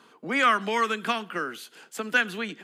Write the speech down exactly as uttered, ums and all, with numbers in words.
We are more than conquerors. Sometimes we,